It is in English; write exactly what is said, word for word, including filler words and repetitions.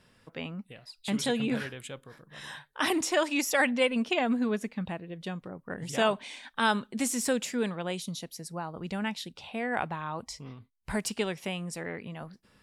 Yes. She until was a competitive you, jump roper. Until you started dating Kim, who was a competitive jump roper. Yeah. So um, this is so true in relationships as well, that we don't actually care about mm. particular things or, you know,